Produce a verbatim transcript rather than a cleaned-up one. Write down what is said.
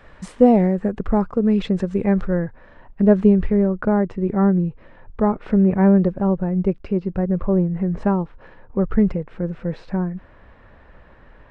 It was there that the proclamations of the Emperor and of the Imperial Guard to the army, brought from the island of Elba and dictated by Napoleon himself, were printed for the first time.